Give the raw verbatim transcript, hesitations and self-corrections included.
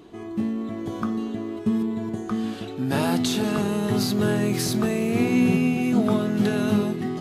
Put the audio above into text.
Matches makes me